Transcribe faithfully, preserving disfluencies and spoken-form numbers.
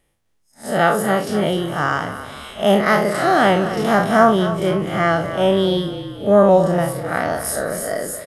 about nineteen eighty-five. And at the time, County didn't have any formal domestic violence services.